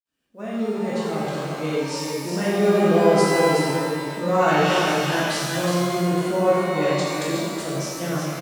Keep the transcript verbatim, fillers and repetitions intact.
When you head out of the gates, you may hear the Lord say, "Rise, perhaps I don't even before you get to Transcana."